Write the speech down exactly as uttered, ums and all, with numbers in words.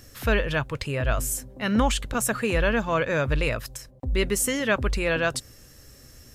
För rapporteras. En norsk passagerare har överlevt. B B C rapporterar att